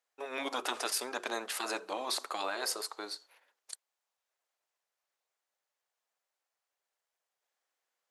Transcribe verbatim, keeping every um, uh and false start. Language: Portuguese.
não muda tanto assim, dependendo de fazer doce, picolé, essas coisas.